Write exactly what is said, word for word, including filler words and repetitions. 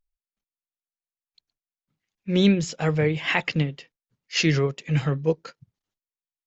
Memes are very hackneyed, she wrote in her book.